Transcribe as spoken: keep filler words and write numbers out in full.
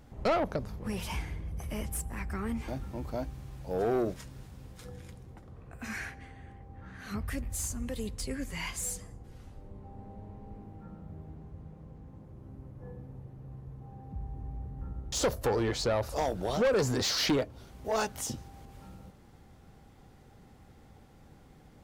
Oh, got the... Wait, it's back on. Okay, okay. Oh. Uh, how could somebody do this? So full of yourself. Oh, what? What is this shit? What?